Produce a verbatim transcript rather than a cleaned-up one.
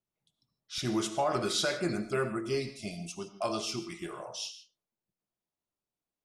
She was part of the second and third Brigade teams with other superheroes.